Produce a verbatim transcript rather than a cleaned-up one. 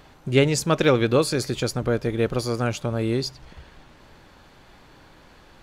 Я не смотрел видосы, если честно, по этой игре. Я просто знаю, что она есть.